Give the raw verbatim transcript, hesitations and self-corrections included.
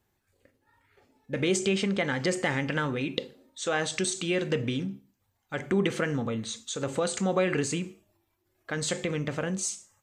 The base station can adjust the antenna weight so as to steer the beam at two different mobiles. So the first mobile receive constructive interference